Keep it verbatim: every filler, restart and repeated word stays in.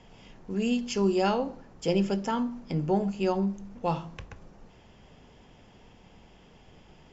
Wee Cho Yaw, Jennifer Tham and Bong Hiong Hwa.